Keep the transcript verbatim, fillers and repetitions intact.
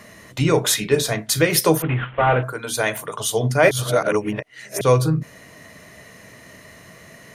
Dioxiden zijn twee stoffen die gevaarlijk kunnen zijn voor de gezondheid, zoals heroïne en stoten.